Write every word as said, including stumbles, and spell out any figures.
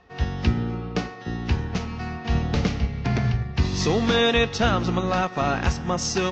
So many times in my life I ask myself,